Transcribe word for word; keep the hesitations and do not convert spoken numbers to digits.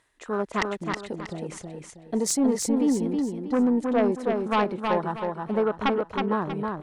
natural attachments took place, and as soon as convenient, women's clothes were provided for her, and they were publicly known.